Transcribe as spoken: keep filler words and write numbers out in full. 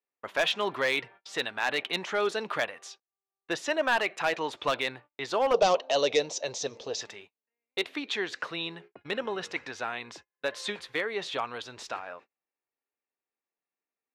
Professional-grade cinematic intros and credits. The Cinematic Titles plugin is all about elegance and simplicity. It features clean, minimalistic designs that suits various genres and styles.